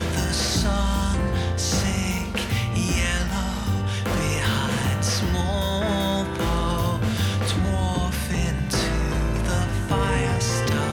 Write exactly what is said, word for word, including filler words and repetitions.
The sun-sick yellow behind small bow, dwarf into the fire stone.